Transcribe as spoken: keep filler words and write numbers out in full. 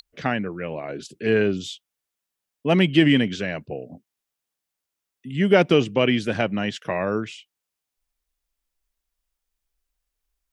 kind of realized is, let me give you an example. You got those buddies that have nice cars.